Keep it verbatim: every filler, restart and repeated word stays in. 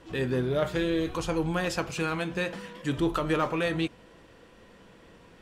Eh, desde hace cosa de un mes aproximadamente, YouTube cambió la polémica.